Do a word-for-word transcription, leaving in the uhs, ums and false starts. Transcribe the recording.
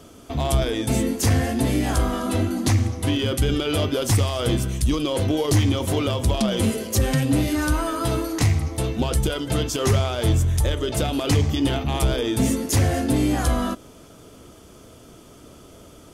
Eyes. You turn me on. Baby, me love your size. You no boring, you're full of vibe. You turn me on. My temperature rise every time I look in your eyes. You turn me on.